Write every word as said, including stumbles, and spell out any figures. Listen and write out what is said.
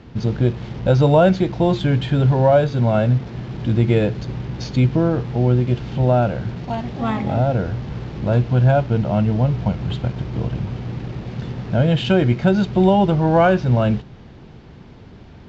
look good. As the lines get closer to the horizon line, do they get steeper or they get flatter? Flatter. Flatter. Flatter. Like what happened on your one-point perspective building. Now I'm going to show you, because it's below the horizon line,